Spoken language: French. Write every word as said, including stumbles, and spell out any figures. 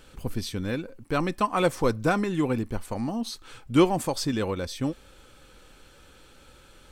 professionnelle permettant à la fois d'améliorer les performances, de renforcer les relations